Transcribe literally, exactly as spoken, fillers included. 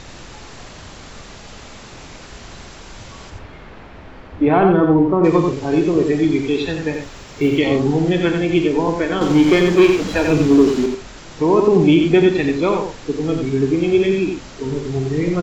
यार मैं बोलता हूँ, देखो तुम्हारी तो वैसे भी वेकेशन है, ठीक है, घूमने फिरने की जगहों पे ना वीकेंड पे सबसे ज्यादा भीड़ होती है, तो तुम वीक डे पे चले जाओ तो तुम्हें भीड़ भी नहीं मिलेगी, तुम्हें घूमने भी